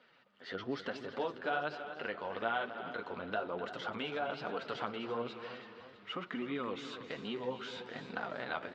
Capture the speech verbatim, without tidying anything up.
Si os gusta este podcast, recordad, recomendadlo a vuestras amigas, a vuestros amigos. Suscribíos en iVoox, en, en Apple